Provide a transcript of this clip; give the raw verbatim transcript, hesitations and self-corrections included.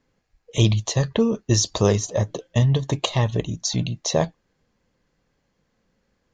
A detector is placed at the end of the cavity to detect